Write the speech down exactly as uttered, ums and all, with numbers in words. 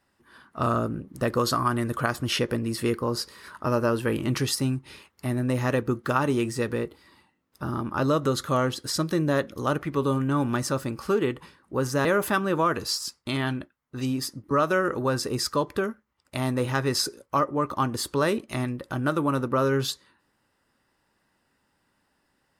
um, that goes on in the craftsmanship in these vehicles. I thought that was very interesting. And then they had a Bugatti exhibit. Um, I love those cars. Something that a lot of people don't know, myself included, was that they're a family of artists. And the brother was a sculptor, and they have his artwork on display. And another one of the brothers